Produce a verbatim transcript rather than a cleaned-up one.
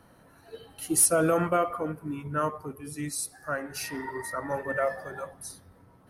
Kisa Lumber Company now produces pine shingles among other products.